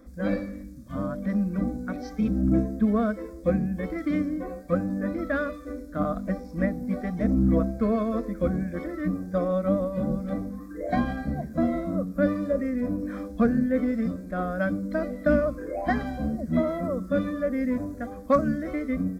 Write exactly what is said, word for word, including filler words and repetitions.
Var det nog att stipptua håller det det, håller det da ka es med lite läpp och då vi håller det da håller det håller det da da da håller det håller det